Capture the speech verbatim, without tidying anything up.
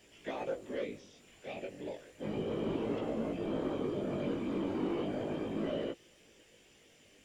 God of grace, God of glory.